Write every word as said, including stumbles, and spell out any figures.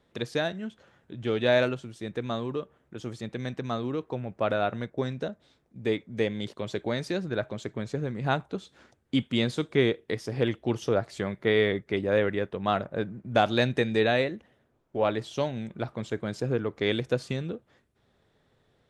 trece años, yo ya era lo suficiente maduro, lo suficientemente maduro como para darme cuenta de, de mis consecuencias, de las consecuencias de mis actos, y pienso que ese es el curso de acción que, que ella debería tomar, eh, darle a entender a él cuáles son las consecuencias de lo que él está haciendo